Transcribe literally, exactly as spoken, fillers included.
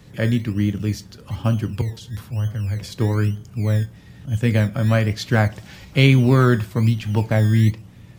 I need to read at least one hundred books before I can write a story away. I think I, I might extract a word from each book I read